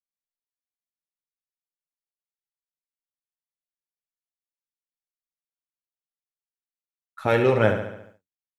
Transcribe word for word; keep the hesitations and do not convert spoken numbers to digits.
Kylo Ren.